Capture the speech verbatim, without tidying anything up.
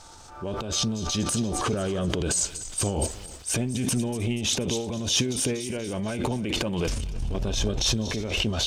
私の実のクライアントです。そう、先日納品した動画の修正依頼が舞い込んできたのです。私は血の気が引きました。